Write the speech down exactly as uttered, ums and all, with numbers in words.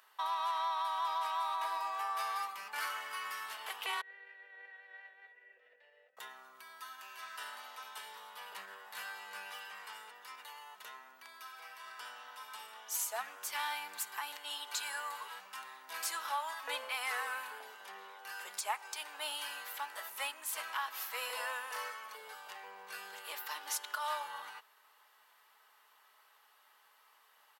Sometimes I need you to hold me near, protecting me from the things that I fear. But if I must go,